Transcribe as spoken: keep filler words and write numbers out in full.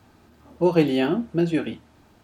Aurélien Mazury.